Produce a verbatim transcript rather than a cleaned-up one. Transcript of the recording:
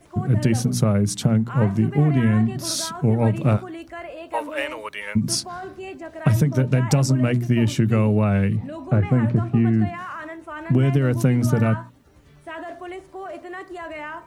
a decent sized chunk of the audience or of a of an audience, I think that that doesn't make the issue go away. I think if you, where there are things that are